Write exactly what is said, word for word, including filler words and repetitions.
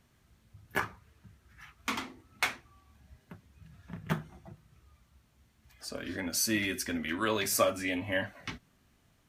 So you're going to see it's going to be really sudsy in here.